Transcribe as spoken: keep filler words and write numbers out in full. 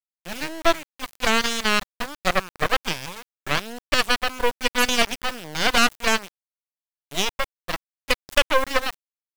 अनन्तरं यानार्थं धनं भवति पञ्चशतं रूप्यकाणि अधिकं न दास्यामि एतत् प्रत्यक्षचौर्यमस्ति